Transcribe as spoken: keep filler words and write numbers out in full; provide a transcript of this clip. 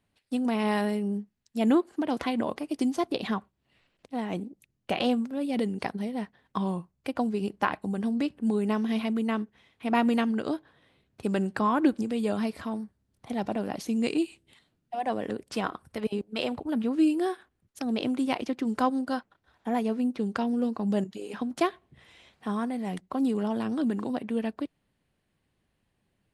Nhưng mà nhà nước bắt đầu thay đổi các cái chính sách dạy học. Thế là cả em với gia đình cảm thấy là ồ, cái công việc hiện tại của mình không biết mười năm hay hai mươi năm hay ba mươi năm nữa thì mình có được như bây giờ hay không. Thế là bắt đầu lại suy nghĩ, bắt đầu lại lựa chọn. Tại vì mẹ em cũng làm giáo viên á, xong rồi mẹ em đi dạy cho trường công cơ, đó là giáo viên trường công luôn, còn mình thì không chắc. Đó nên là có nhiều lo lắng rồi mình cũng phải đưa ra quyết